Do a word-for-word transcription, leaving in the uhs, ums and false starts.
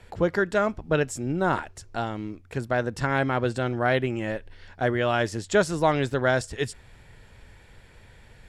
quicker dump, but it's not. Um, because by the time I was done writing it, I realized it's just as long as the rest. It's